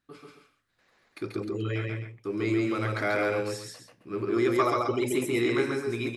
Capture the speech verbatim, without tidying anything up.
Que eu também tomei uma na cara. Eu ia falar, tomei sem querer, mas ninguém